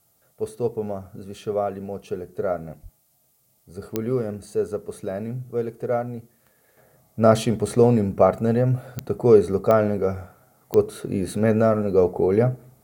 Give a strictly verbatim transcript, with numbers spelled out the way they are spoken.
postopoma zviševali moč elektrarne. Zahvaljujem se zaposlenim v elektrarni, našim poslovnim partnerjem, tako iz lokalnega kot iz mednarodnega okolja,